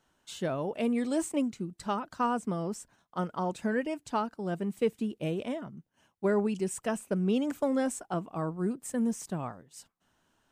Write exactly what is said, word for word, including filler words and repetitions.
show, and you're listening to Talk Cosmos on Alternative Talk eleven fifty A M, where we discuss the meaningfulness of our roots in the stars.